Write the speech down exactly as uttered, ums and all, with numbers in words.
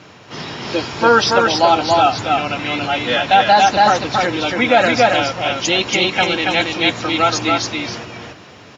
the first, the first of a lot of stuff, stuff, you know what I mean? Like, yeah, that, that's, that's the part that's tricky. Like, we got a, a, a J K coming in next week from Rusty's.